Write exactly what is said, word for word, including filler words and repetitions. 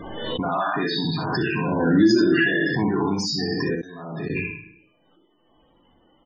Nach der syntaktischen Analyse beschäftigen wir uns mit der Semantik.